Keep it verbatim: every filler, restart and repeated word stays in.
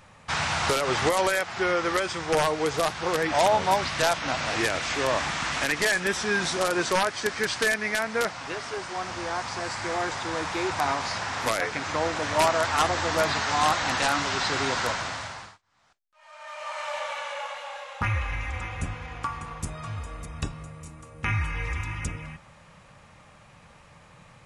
So that was well after the reservoir was operational. Almost definitely. Yeah, sure. And again, this is uh, this arch that you're standing under? This is one of the access doors to a gatehouse right. that controls the water out of the reservoir and down to the city of Brooklyn.